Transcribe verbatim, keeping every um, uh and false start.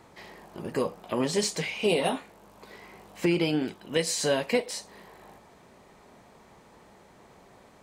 And we've got a resistor here feeding this circuit,